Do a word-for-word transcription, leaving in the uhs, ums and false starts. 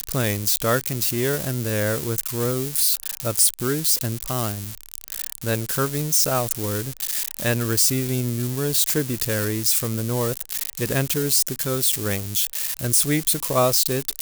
plains darkened here and there with groves of spruce and pine, then curving southward, and receiving numerous tributaries from the north, it enters the coast range, and sweeps across it